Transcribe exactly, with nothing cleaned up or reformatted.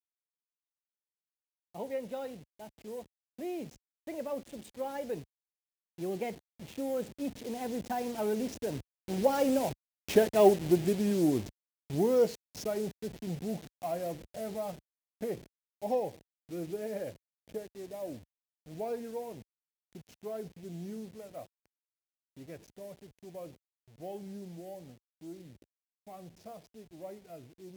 I hope you enjoyed that show. Please think about subscribing. You will get shows each and every time I release them. And why not? Check out the videos. Worst science fiction books I have ever picked. Oh, they're there. Check it out. And while you're on, subscribe to the newsletter. You get Starship Troopers Volume one free. Fantastic writers in